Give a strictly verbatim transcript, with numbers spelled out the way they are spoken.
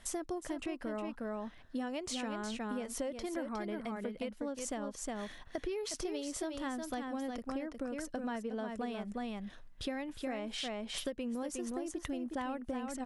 Simple country, Simple country girl, girl, young and strong, young and strong yet so tender-hearted and forgetful of self, self appears, appears to me sometimes, sometimes like one of the clear brooks of my beloved land, land, pure and fresh, fresh slipping noiselessly between flowered banks